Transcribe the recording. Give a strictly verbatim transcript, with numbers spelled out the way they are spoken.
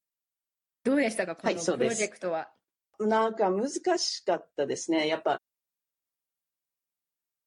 どうでしたか、このプロジェクトは。はい、なんか難しかったですね。やっぱ